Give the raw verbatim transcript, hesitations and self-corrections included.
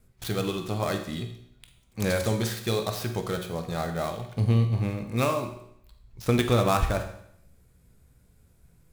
přivedlo do toho í té. V tom bys chtěl asi pokračovat nějak dál. Uh-huh, uh-huh. No, jsem teď na vážkách.